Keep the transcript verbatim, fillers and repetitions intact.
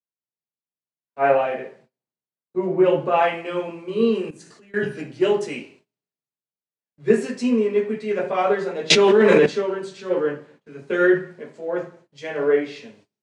highlighted, who will by no means clear the guilty, visiting the iniquity of the fathers on the children and the children's children to the third and fourth generation